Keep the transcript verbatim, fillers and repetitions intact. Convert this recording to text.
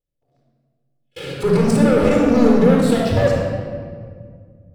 For consider him who endured such hardship